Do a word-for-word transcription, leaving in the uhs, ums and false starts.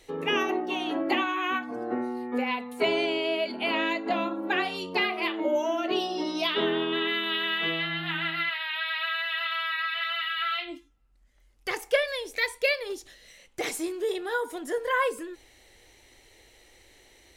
dran gedacht. Erzähl er doch weiter, Herr Odian. Das kenn ich, das kenn ich. Das sehen wir immer auf unseren Reisen.